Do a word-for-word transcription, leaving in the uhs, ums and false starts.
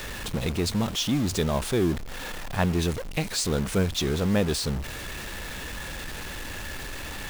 Nutmeg is much used in our food and is of excellent virtue as a medicine.